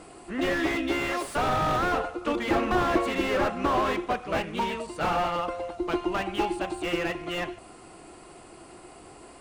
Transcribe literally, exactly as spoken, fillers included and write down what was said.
Не ленился, тут я матери родной поклонился, поклонился всей родне.